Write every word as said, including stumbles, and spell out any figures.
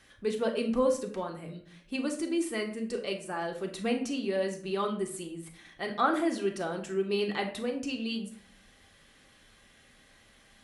which were imposed upon him, he was to be sent into exile for twenty years beyond the seas, and on his return to remain at twenty leagues